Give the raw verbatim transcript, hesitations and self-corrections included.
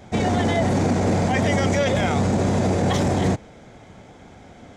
I think I'm good now.